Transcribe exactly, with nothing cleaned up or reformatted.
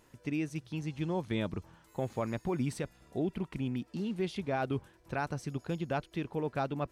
treze e quinze de novembro. Conforme a polícia, outro crime investigado trata-se do candidato ter colocado uma